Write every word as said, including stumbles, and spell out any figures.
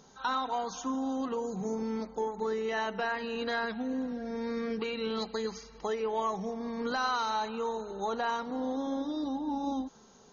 رسولهم قضي بينهم بالقسط وهم لا يظلمون